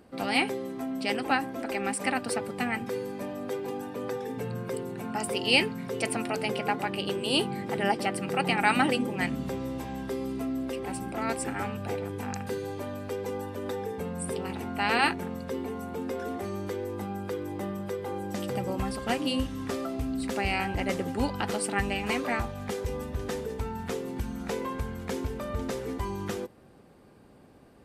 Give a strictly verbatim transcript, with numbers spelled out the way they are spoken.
Pokoknya jangan lupa pakai masker atau sapu tangan. Pastiin cat semprot yang kita pakai ini adalah cat semprot yang ramah lingkungan. Kita semprot sampai rata. Setelah rata, kita bawa masuk lagi supaya nggak ada debu atau serangga yang nempel.